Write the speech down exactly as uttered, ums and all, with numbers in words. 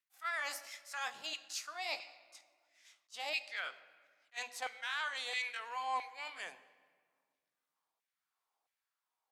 First, so he tricked Jacob into marrying the wrong woman.